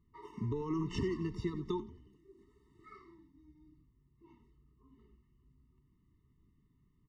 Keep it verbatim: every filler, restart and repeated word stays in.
Bolung treat na thiam tu.